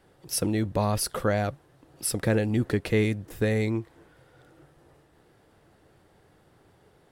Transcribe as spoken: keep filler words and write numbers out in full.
some new boss crap, some kind of nuke-acade thing.